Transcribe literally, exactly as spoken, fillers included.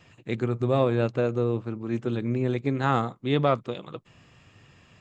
एक रुतबा हो जाता है तो फिर बुरी तो लगनी है, लेकिन हाँ ये बात तो है मतलब।